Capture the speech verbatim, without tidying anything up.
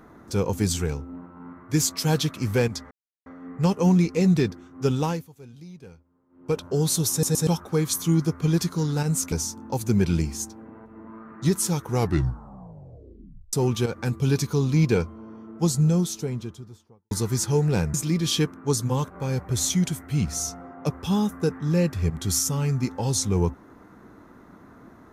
of Israel. This tragic event not only ended the life of a leader, but also sent shockwaves through the political landscape of the Middle East. Yitzhak Rabin, soldier and political leader, was no stranger to the struggles of his homeland. His leadership was marked by a pursuit of peace, a path that led him to sign the Oslo Accords.